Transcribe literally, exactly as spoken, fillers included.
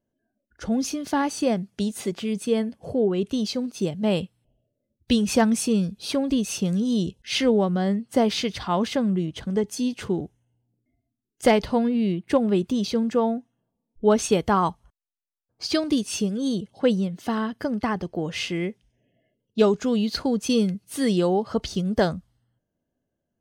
重新发现彼此之间互为弟兄姐妹，并相信兄弟情谊是我们在世朝圣旅程的基础。在通谕众位弟兄中，我写道，兄弟情谊会引发更大的果实，有助于促进自由和平等。